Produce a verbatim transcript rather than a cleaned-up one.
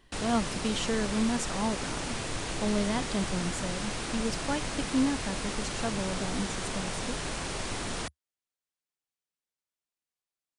Well, to be sure, we must all die. Only that gentleman said he was quite picking up after his trouble about Missus Gaskett.